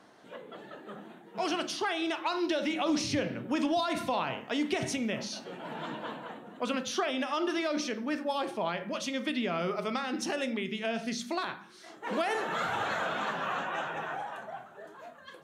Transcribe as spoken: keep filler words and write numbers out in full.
I was on a train under the ocean with Wi-Fi. Are you getting this? I was on a train under the ocean with Wi-Fi watching a video of a man telling me the Earth is flat. When...